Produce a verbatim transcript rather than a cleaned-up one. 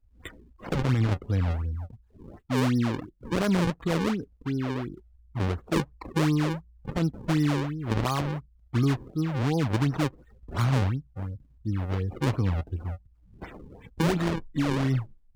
포라미노 플레이라고 합니다. 이 포라미노 플레이는 그 뭐 포크, 컨트리, 람, 블루스 뭐 모든 그 다양한 이제 소속을 맡으죠. 그리고 이